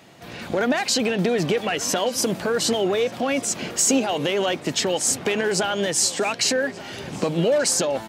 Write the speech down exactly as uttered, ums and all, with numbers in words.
What I'm actually going to do is get myself some personal waypoints, see how they like to troll spinners on this structure, but more so,